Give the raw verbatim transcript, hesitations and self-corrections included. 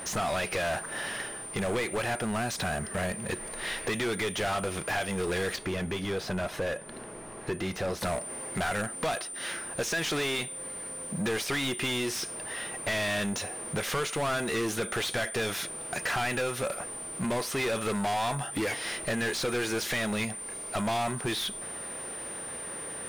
It's not like, uh, you know, wait, what happened last time, right? It, they do a good job of having the lyrics be ambiguous enough that the details don't matter. But essentially, there's three E Ps, and the first one is the perspective, kind of, mostly of the mom. Yeah. And there, so there's this family, a mom who's